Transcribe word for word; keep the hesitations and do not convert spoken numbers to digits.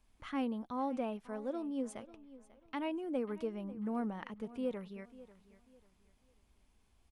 pining all day for a little music, and I knew they were giving Norma at the theater here.